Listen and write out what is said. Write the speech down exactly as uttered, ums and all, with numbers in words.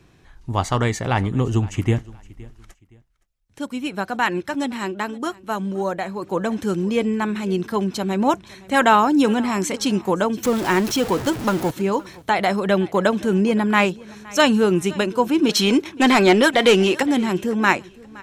Và sau đây sẽ là những nội dung chi tiết. Thưa quý vị và các bạn, các ngân hàng đang bước vào mùa Đại hội cổ đông thường niên năm hai không hai mốt. Theo đó, nhiều ngân hàng sẽ trình cổ đông phương án chia cổ tức bằng cổ phiếu tại Đại hội đồng cổ đông thường niên năm nay. Do ảnh hưởng dịch bệnh cô vít mười chín, Ngân hàng Nhà nước đã đề nghị các ngân hàng thương mại